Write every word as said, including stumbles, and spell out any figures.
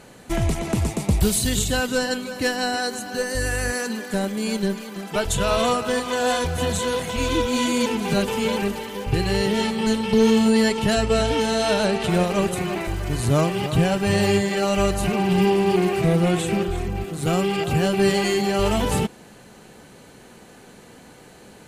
دوست شبن که از دل غمینم بچه ها به نتش خیل دفینم دلم بوی کبک یاراتو زم کبه یاراتو کلاشو زم کبه یاراتو